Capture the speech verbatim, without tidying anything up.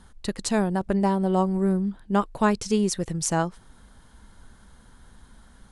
took a turn up and down the long room, not quite at ease with himself.